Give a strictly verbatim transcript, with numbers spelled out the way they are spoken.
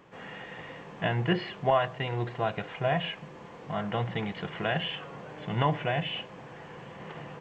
And this white thing looks like a flash. I don't think it's a flash, so no flash.